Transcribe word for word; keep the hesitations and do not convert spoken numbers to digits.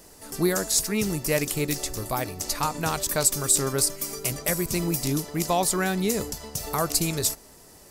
We are extremely dedicated to providing top-notch customer service, and everything we do revolves around you. Our team is